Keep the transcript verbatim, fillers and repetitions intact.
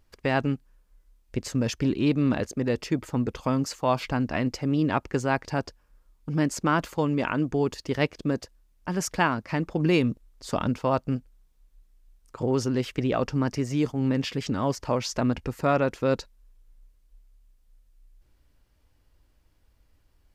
werden, wie zum Beispiel eben, als mir der Typ vom Betreuungsvorstand einen Termin abgesagt hat und mein Smartphone mir anbot, direkt mit »Alles klar, kein Problem« zu antworten. Gruselig, wie die Automatisierung menschlichen Austauschs damit befördert wird.